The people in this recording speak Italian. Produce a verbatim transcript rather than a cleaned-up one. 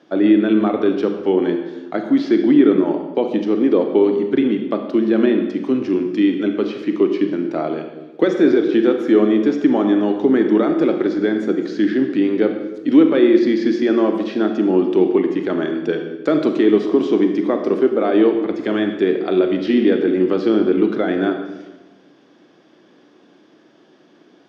lì nel Mar del Giappone, a cui seguirono pochi giorni dopo i primi pattugliamenti congiunti nel Pacifico occidentale. Queste esercitazioni testimoniano come durante la presidenza di Xi Jinping i due paesi si siano avvicinati molto politicamente, tanto che lo scorso ventiquattro febbraio, praticamente alla vigilia dell'invasione dell'Ucraina,